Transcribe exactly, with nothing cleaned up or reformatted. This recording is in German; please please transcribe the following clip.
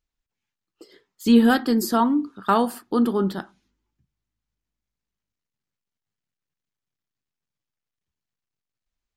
Sie hört den Song rauf und runter.